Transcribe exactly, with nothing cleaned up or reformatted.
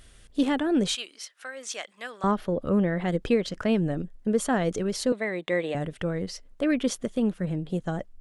He had on the shoes, for as yet no lawful owner had appeared to claim them, and besides, it was so very dirty out of doors. They were just the thing for him, he thought.